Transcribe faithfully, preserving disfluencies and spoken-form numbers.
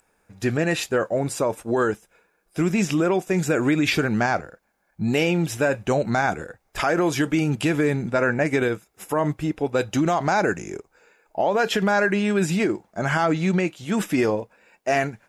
diminish their own self-worth through these little things that really shouldn't matter. Names that don't matter. Titles you're being given that are negative from people that do not matter to you. All that should matter to you is you and how you make you feel and